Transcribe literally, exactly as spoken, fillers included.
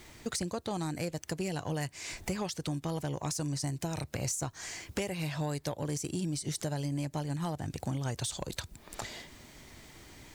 Yksin kotonaan eivätkä vielä ole tehostetun palveluasumisen tarpeessa. Perhehoito olisi ihmisystävällinen ja paljon halvempi kuin laitoshoito.